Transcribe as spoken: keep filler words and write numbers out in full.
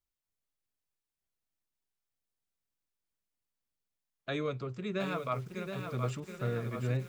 ايوه انت قلت لي دهب، على فكره كنت بشوف آه، فيديوهات